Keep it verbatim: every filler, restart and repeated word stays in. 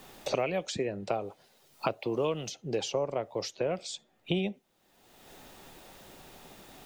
Austràlia Occidental, a turons de sorra costers i